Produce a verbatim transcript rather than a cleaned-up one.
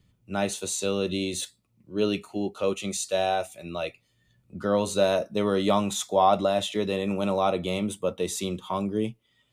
nice facilities, really cool coaching staff, and like girls that they were a young squad last year. They didn't win a lot of games, but they seemed hungry.